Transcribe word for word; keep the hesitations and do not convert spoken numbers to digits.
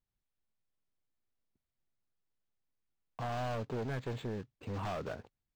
哦，对，那真是挺好的。